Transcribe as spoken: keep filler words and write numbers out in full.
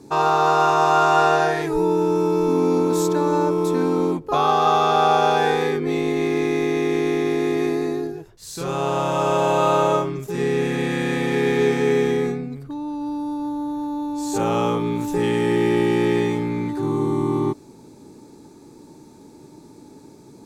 I who stopped to buy me something cool, something